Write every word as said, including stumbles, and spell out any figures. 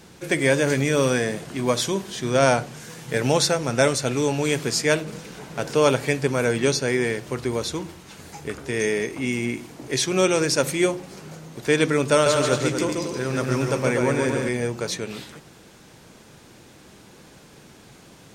Que hayas venido de Iguazú, ciudad hermosa, mandar un saludo muy especial a toda la gente maravillosa ahí de Puerto Iguazú. Este, y es uno de los desafíos, ustedes le preguntaron hace un ratito, era una pregunta para Ivonne de lo que es educación.